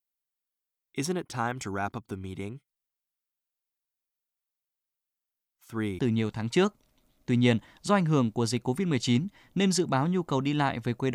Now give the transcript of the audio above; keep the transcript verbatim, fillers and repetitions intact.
Isn't it time to wrap up the meeting? three. Từ nhiều tháng trước. Tuy nhiên, do ảnh hưởng của dịch covid mười chín nên dự báo nhu cầu đi lại về quê